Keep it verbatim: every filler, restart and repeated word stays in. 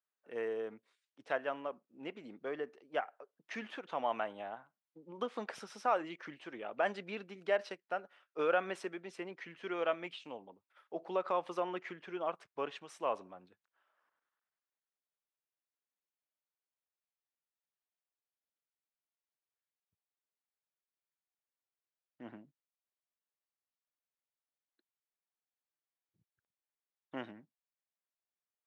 Emm, İtalyanla ne bileyim, böyle, d ya, kültür tamamen ya. Lafın kısası sadece kültür ya. Bence bir dil gerçekten öğrenme sebebin senin kültürü öğrenmek için olmalı. O kulak hafızanla kültürün artık barışması lazım bence. Hı hı. Hı hı.